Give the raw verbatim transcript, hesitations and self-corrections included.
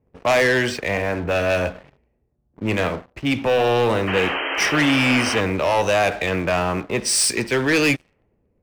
fires and the, you know, people and the trees and all that. And um, it's it's a really